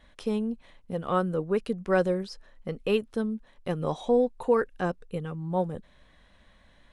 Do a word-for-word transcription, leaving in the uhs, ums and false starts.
king and on the wicked brothers, and ate them and the whole court up in a moment.